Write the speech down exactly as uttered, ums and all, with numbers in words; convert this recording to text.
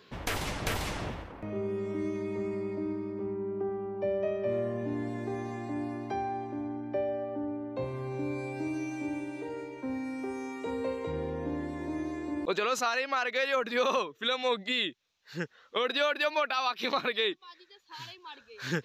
ओ चलो सारे मार गए जी, उठ जाओ, फिल्म होगी। उठ जाओ उठ जाओ, मोटा वाकई मार गई।